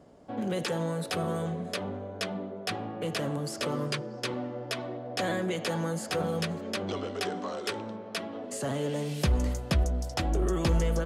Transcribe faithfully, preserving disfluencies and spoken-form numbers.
Better must come. Better must come. Time better must come. No, remember them violent. Silent. Rule never